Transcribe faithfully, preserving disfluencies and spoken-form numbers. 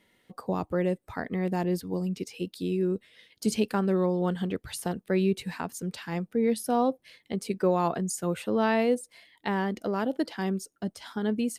cooperative partner that is willing to take you to take on the role one hundred percent for you, to have some time for yourself and to go out and socialize. And a lot of the times, a ton of these